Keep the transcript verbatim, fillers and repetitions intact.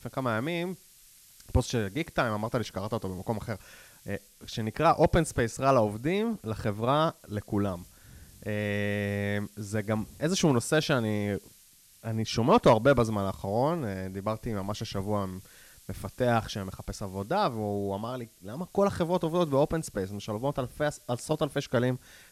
לפני כמה ימים, פוסט של גיק טיים, אמרת לי שקראת אותו במקום אחר, שנקרא Open Space רע לעובדים, לחברה, לכולם. זה גם איזשהו נושא שאני אני שומע אותו הרבה בזמן האחרון, דיברתי ממש השבוע עם מפתח שמחפש עבודה, והוא אמר לי, למה כל החברות עובדות ב-Open Space, משלמות אלפי, עשרות אלפי שקלים